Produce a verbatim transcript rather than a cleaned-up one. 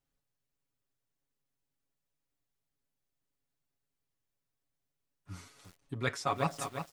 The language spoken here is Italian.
I Black Sabbath? Black Sabbath?